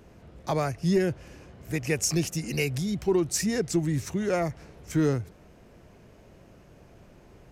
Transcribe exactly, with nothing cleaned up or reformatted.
Aber hier wird jetzt nicht die Energie produziert, so wie früher für